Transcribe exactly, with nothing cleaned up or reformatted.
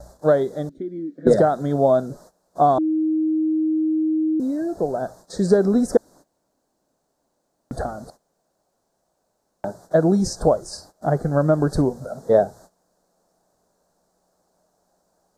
right? And Katie has yeah. gotten me one. Um, year the last, she's at least got times. At least twice. I can remember two of them. Yeah.